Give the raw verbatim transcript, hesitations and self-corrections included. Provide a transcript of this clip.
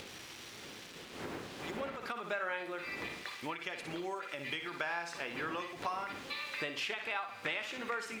You want to become a better angler? You want to catch more and bigger bass at your local pond? Then check out Bass University